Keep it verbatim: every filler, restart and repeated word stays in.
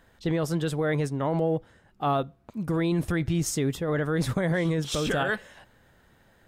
Jimmy Olsen just wearing his normal uh, green three-piece suit or whatever he's wearing, his bow tie. Sure.